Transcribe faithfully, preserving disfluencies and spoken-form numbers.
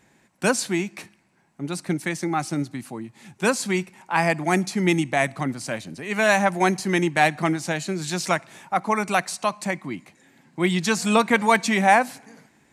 This week, I'm just confessing my sins before you. This week, I had one too many bad conversations. Ever have one too many bad conversations? It's just like, I call it like stock take week, where you just look at what you have